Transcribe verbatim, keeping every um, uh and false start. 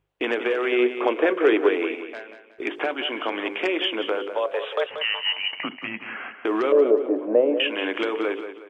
in a very contemporary way, establishing communication about what could be the role of this nation in a globalized